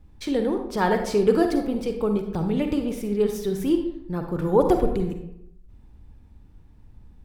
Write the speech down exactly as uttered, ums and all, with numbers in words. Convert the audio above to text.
మనుషులను చాలా చెడుగా చూపించే కొన్ని తమిళ టీవీ సీరియల్స్ చూసి నాకు రోత పుట్టింది.